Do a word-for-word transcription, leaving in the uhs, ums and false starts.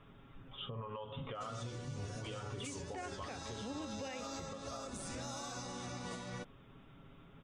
Sono noti casi in cui anche solo poche banche sono state battate.